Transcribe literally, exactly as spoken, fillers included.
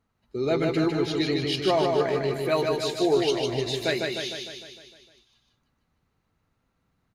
The Levanter was getting stronger, and he felt its force on his face.